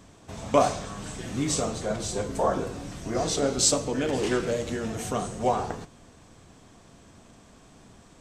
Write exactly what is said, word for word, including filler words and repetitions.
But Nissan's got a step farther. We also have a supplemental airbag here in the front. Why?